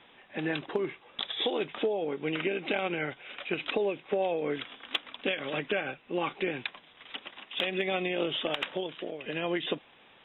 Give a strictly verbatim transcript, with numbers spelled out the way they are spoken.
and then push, pull it forward. When you get it down there, just pull it forward, there, like that, locked in. Same thing on the other side, pull it forward. And now we